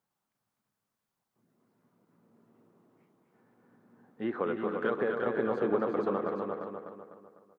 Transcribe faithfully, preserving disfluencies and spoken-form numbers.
Híjole, pues creo que, creo que no soy buena persona. persona, persona.